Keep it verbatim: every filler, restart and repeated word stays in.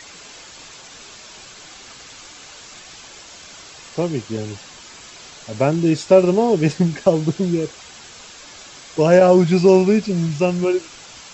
Tabii ki yani. Ya ben de isterdim ama benim kaldığım yer bayağı ucuz olduğu için insan böyle